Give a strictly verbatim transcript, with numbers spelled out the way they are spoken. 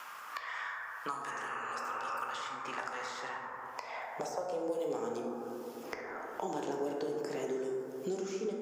Non vedrò la nostra piccola scintilla crescere, ma so che è in buone mani. Omar la guardò incredulo, non riuscì neppure